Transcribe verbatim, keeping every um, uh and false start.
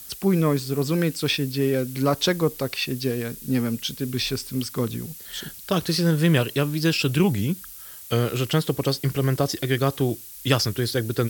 spójność, zrozumieć, co się dzieje, dlaczego tak się dzieje. Nie wiem, czy ty byś się z tym zgodził. Tak, to jest jeden wymiar. Ja widzę jeszcze drugi, że często podczas implementacji agregatu, jasne, to jest jakby ten